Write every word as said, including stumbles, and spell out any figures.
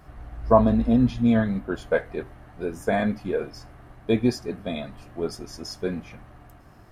From an engineering perspective, the Xantia's biggest advance was the suspension.